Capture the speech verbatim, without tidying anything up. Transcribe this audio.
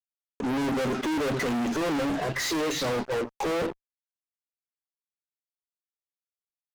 l'obertura que hi dóna accés al balcó